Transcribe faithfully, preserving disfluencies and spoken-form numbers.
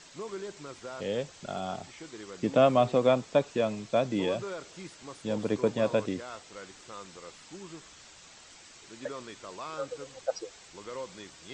Oke, nah kita masukkan teks yang tadi ya, yang berikutnya tadi.